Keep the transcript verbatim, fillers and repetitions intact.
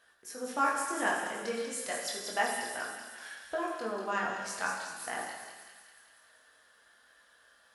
So the fox stood up and did his steps with the best of them, but after a while he stopped and said,